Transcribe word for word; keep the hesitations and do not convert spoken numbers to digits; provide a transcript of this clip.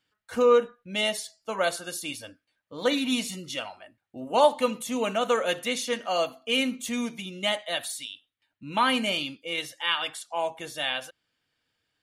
could miss the rest of the season. Ladies and gentlemen, welcome to another edition of Into the Net F C. My name is Alex Alcazaz.